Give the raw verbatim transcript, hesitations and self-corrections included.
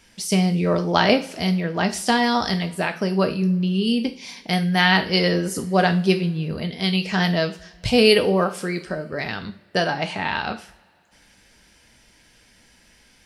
understand your life and your lifestyle and exactly what you need. And that is what I'm giving you in any kind of paid or free program that I have.